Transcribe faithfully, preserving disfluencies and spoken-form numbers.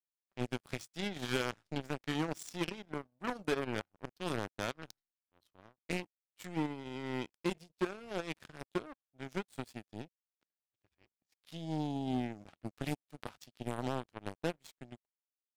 et de prestige, nous accueillons Cyril Blondel autour de la table. Bonsoir. Et tu es éditeur et créateur de jeux de société, ce qui nous plaît tout particulièrement autour de la table, puisque nous